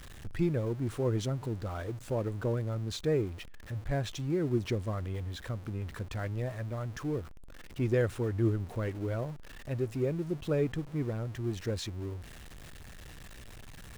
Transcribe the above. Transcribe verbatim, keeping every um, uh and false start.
Pino, before his uncle died, thought of going on the stage, and passed a year with Giovanni and his company in Catania and on tour. He therefore knew him quite well, and at the end of the play took me round to his dressing-room.